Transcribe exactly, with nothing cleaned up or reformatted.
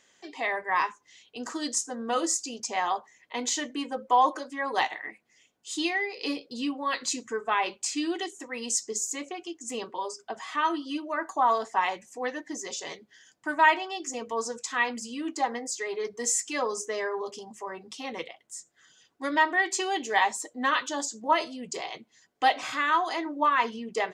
paragraph includes the most detail and should be the bulk of your letter. Here, it, you want to provide two to three specific examples of how you were qualified for the position, providing examples of times you demonstrated the skills they are looking for in candidates. Remember to address not just what you did, but how and why you demonstrated